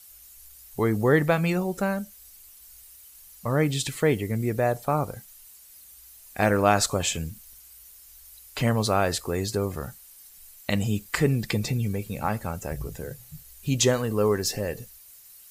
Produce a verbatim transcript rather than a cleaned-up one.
Were you worried about me the whole time? Or are you just afraid you're going to be a bad father? At her last question, Caramel's eyes glazed over, and he couldn't continue making eye contact with her. He gently lowered his head,